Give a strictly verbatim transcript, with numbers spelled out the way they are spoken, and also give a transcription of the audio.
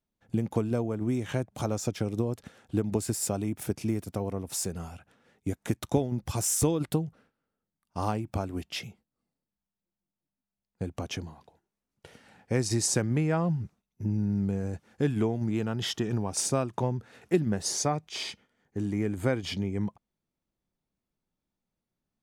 لنكون الأول ويحد بحالا ساچردوت لنبوس الصليب في تلاتة تورا في السنار يك تكون بحصولتو هاي بالويتشي الباتشي معكم. هذه السمية اللوم ينا نشتاق نوصلكم المساج اللي الفرجني